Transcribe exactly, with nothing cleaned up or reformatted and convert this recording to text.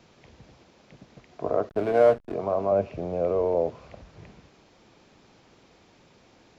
Проклятие монахини Роуз.